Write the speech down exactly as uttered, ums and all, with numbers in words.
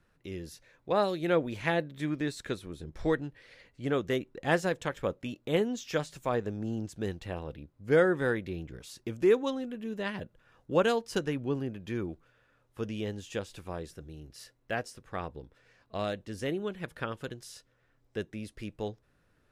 is, well, you know, we had to do this because it was important. You know, they, as I've talked about, the ends justify the means mentality. Very, very dangerous. If they're willing to do that, what else are they willing to do for the ends justifies the means? That's the problem. Uh, does anyone have confidence that these people